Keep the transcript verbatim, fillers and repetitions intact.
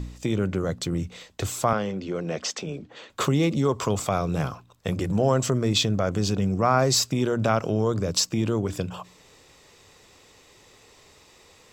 Theater Directory to find your next team. Create your profile now and get more information by visiting rise theater dot org. That's theater with an